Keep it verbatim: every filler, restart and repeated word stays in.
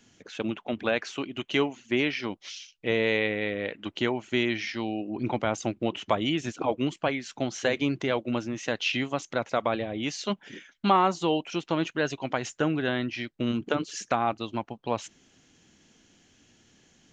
Isso é muito complexo e do que eu vejo, é, do que eu vejo em comparação com outros países, alguns países conseguem ter algumas iniciativas para trabalhar isso, mas outros, principalmente o Brasil, que é um país tão grande, com tantos estados, uma população